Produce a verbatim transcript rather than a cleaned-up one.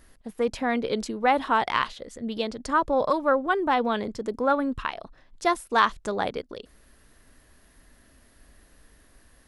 as they turned into red-hot ashes and began to topple over one by one into the glowing pile. Jess laughed delightedly.